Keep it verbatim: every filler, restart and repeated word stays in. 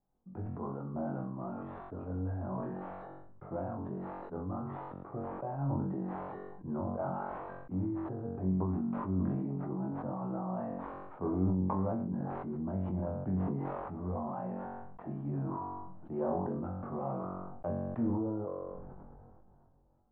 People that matter most are the loudest, proudest, the most profoundest, not us. These are the people who truly influence our lives, for whom greatness is making a business thrive. To you, the ultimate pro, a doer